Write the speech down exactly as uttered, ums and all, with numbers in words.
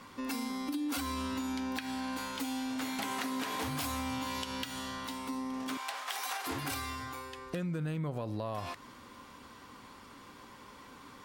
In the name of Allah,